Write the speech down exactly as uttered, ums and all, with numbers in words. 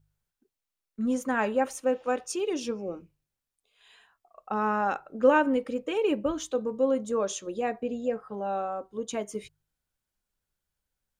Не знаю, я в своей квартире живу. А, главный критерий был, чтобы было дешево. Я переехала, получается, в